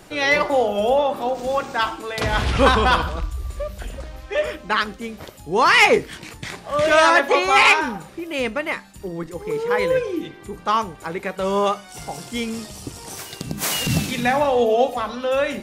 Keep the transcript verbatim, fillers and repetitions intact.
นี่ไงโอ้โหเขาโคตรดังเลยอะดังจริงเว้ยเจอจริงพี่เนมปะเนี่ยโอ้ยโอเคใช่เลยถูกต้องอาริกาโตของจริงกินแล้วอ่ะโอ้โหฝันเลย